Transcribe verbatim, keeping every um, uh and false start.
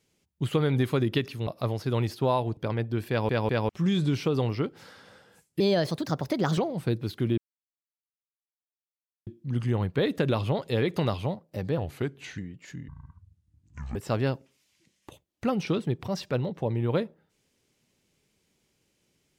ou soit même des fois des quêtes qui vont avancer dans l'histoire ou te permettre de faire, faire, faire plus de choses dans le jeu. Et euh, surtout te rapporter de l'argent, en fait, parce que les... le client, il paye, tu as de l'argent, et avec ton argent, eh ben, en fait, tu, tu... ça va te servir pour plein de choses, mais principalement pour améliorer